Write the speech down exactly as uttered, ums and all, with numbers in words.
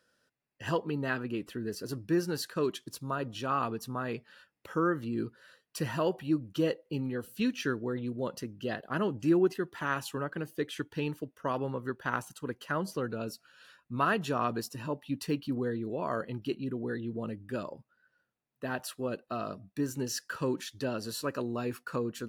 help me navigate through this. As a business coach, it's my job, it's my purview to help you get in your future where you want to get. I don't deal with your past. We're not going to fix your painful problem of your past. That's what a counselor does. My job is to help you take you where you are and get you to where you want to go. That's what a business coach does. It's like a life coach.